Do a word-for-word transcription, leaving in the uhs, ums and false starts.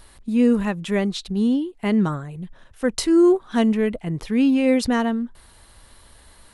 You have drenched me and mine for two hundred and three years, madam.